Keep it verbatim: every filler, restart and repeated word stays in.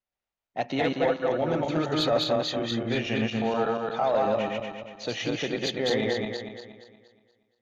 At the airport, a woman threw herself into revision for college so she could experience